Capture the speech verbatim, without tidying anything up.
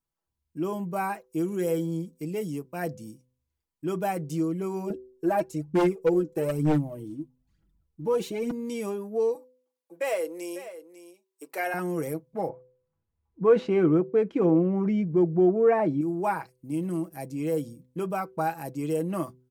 ló ń bá irú ẹyin eléyìí pàdé ló bá di olówó láti pé ó ń ta ẹyin wọ̀nyí. Bó ṣe ń ní owó bẹ́ẹ̀ ni ìkarahun rẹ̀ pọ̀. Bó ṣe rò pé kí òun rí gbogbo wúrà yìí wà nínú àdìrẹ yìí ló bá pa àdìrẹ náà